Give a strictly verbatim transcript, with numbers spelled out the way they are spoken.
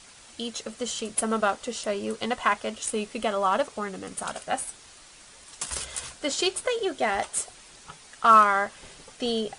each of the sheets I'm about to show you in a package so you could get a lot of ornaments out of this. The sheets that you get are the